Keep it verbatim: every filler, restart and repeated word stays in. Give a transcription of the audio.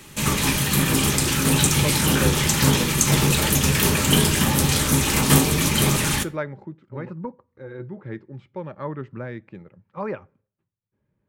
Het lijkt me goed. Hoe heet dat boek? Uh, het boek heet Ontspannen ouders, blije kinderen. Oh ja.